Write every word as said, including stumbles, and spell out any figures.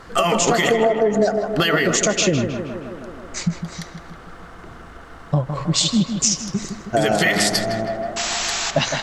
The oh, construction okay. workers now. There we go. Construction. Oh, shit. Is it fixed?